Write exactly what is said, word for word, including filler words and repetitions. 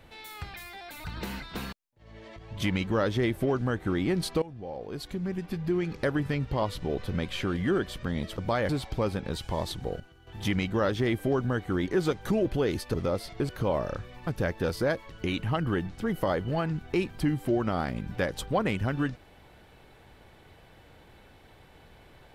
Jimmy Graget Ford Mercury in Stonewall is committed to doing everything possible to make sure your experience with buying is as pleasant as possible. Jimmy Graget Ford Mercury is a cool place to with us his car. Contact us at eight hundred, three five one, eight two four nine. That's one eight hundred